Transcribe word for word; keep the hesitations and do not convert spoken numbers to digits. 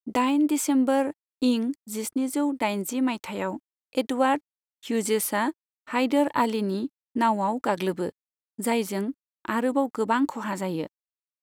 दाइन दिसेम्बर इं जिस्निजौ दाइनजि मायथाइयाव, एडवार्ड ह्युजेसआ हायदर आलीनि नाउआव गाग्लोबो, जायजों आरोबाव गोबां खहा जायो।